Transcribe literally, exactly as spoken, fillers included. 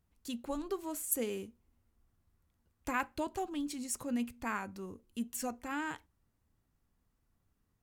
que quando você tá totalmente desconectado e só tá